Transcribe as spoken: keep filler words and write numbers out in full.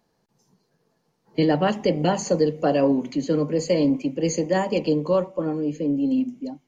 Nella parte bassa del paraurti sono presenti prese d'aria che incorporano i fendinebbia.